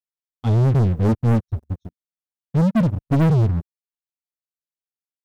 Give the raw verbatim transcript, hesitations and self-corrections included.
അയാളുടെ ഇടയിൽ ശ്രദ്ധിച്ചു. എന്തൊരു വൃത്തികേടായിരുന്നു!